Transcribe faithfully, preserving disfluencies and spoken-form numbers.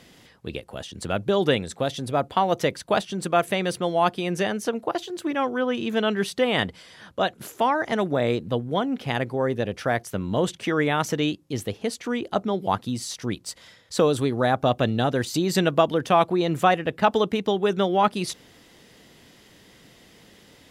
We get questions about buildings, questions about politics, questions about famous Milwaukeeans, and some questions we don't really even understand. But far and away, the one category that attracts the most curiosity is the history of Milwaukee's streets. So as we wrap up another season of Bubbler Talk, we invited a couple of people with Milwaukee's